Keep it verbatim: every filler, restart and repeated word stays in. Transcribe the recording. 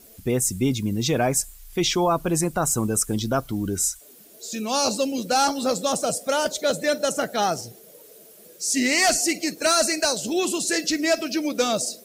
O P S B de Minas Gerais fechou a apresentação das candidaturas. Se nós não mudarmos as nossas práticas dentro dessa casa, se esse que trazem das ruas o sentimento de mudança,